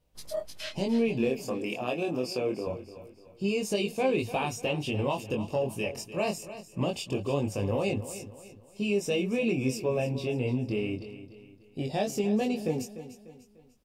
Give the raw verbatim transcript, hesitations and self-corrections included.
Henry lives on the island of Sodor. He is a very fast engine who often pulls the express, much to Gorn's annoyance. He is a really useful engine indeed. He has seen many things.